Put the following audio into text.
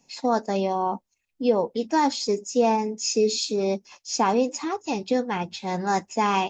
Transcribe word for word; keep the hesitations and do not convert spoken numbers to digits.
错的哟。有一段时间，其实小运差点就买成了在